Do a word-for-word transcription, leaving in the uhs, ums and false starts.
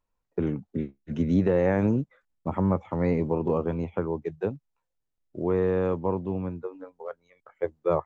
الجديدة يعني. محمد حماقي برضو أغانيه حلوة جدا. وبرضو من ضمن المغنيين بحب